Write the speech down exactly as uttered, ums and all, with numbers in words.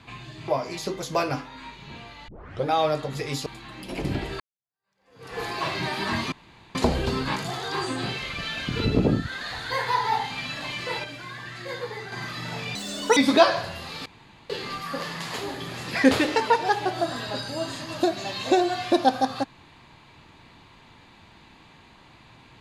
Wah, isog pas bana. Kanaw na to sa isog. Isog ka?